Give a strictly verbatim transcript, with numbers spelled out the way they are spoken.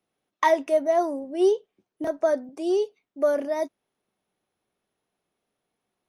El que beu vi no pot dir borratxo.